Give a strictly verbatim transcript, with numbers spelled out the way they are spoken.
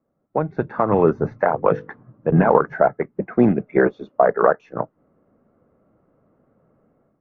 Once a tunnel is established, the network traffic between the piers is bidirectional.